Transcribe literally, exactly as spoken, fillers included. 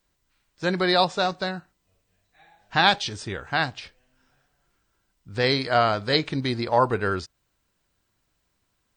Is anybody else out there? Hatch is here. Hatch. They uh, they can be the arbiters.